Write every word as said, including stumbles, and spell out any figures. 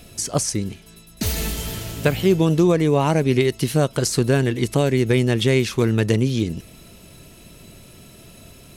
الصيني. ترحيب دولي وعربي لاتفاق السودان الإطاري بين الجيش والمدنيين.